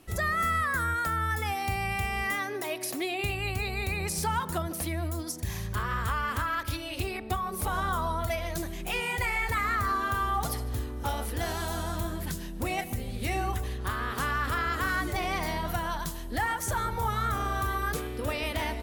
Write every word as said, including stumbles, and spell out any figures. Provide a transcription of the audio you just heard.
Darling makes me so confused. I keep on falling in and out of love with you. I never love someone